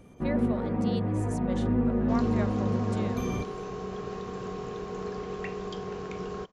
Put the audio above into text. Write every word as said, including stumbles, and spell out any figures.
Fearful indeed the suspicion, but more fearful the doom.